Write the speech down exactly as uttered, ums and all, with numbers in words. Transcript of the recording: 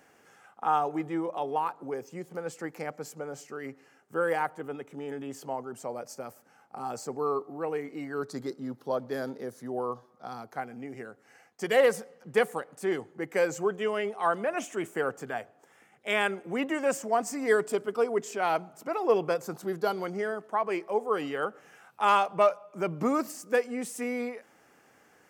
Uh, we do a lot with youth ministry, campus ministry, very active in the community, small groups, all that stuff. Uh, so we're really eager to get you plugged in if you're uh, kind of new here. Today is different, too, because we're doing our ministry fair today. And we do this once a year, typically, which uh, it's been a little bit since we've done one here, probably over a year. Uh, but the booths that you see